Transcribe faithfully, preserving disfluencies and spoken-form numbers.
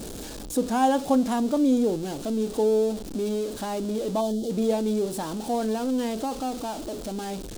สุดท้ายแล้วคนทำก็มีอยู่เนี่ยก็มีกูมีใครมีไอ้บอลไอ้เบียร์มีอยู่สามคนแล้วไงก็ก็ก็ทำไม